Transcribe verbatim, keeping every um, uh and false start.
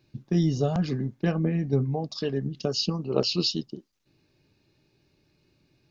Le paysage lui permet de montrer les mutations de la société.